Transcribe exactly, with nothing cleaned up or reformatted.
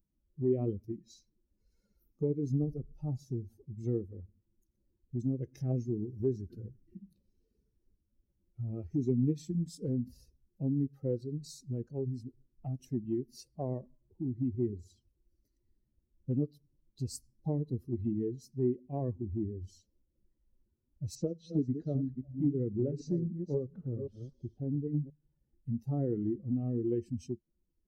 realities. God is not a passive observer. He's not a casual visitor. Uh, his omniscience and omnipresence, like all his attributes, are who he is. They're not just part of who he is, they are who he is. As such, they become either a blessing or a curse, depending entirely on our relationship